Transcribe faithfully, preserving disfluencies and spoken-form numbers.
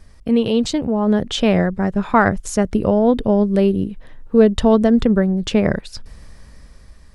In the ancient walnut chair by the hearth sat the old, old lady who had told them to bring the chairs.